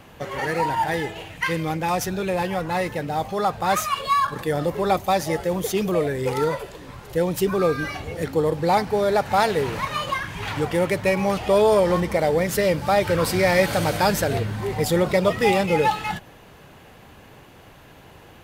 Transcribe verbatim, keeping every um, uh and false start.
A correr en la calle, que no andaba haciéndole daño a nadie, que andaba por la paz, porque yo ando por la paz y este es un símbolo, le dije yo. Este es un símbolo, el color blanco es la paz, le digo. Yo quiero que estemos todos los nicaragüenses en paz y que no siga esta matanza, le digo. Eso es lo que ando pidiéndole.